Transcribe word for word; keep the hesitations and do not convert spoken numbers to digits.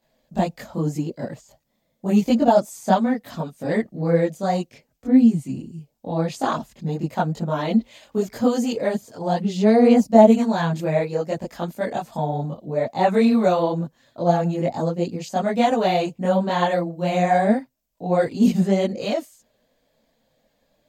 by Cozy Earth. When you think about summer comfort, words like breezy or soft maybe come to mind. With Cozy Earth's luxurious bedding and loungewear, you'll get the comfort of home wherever you roam, allowing you to elevate your summer getaway no matter where or even if